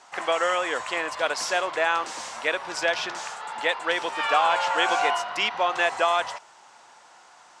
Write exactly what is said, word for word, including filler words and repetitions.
About earlier, Cannon's got to settle down, get a possession, get Rabel to dodge. Rabel gets deep on that dodge.